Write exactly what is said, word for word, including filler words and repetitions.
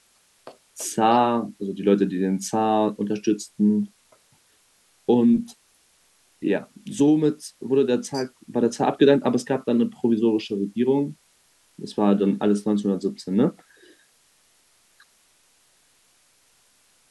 Zar, also die Leute, die den Zar unterstützten. Und ja, somit wurde der Zar, war der Zar abgedankt, aber es gab dann eine provisorische Regierung. Das war dann alles neunzehnhundertsiebzehn, ne?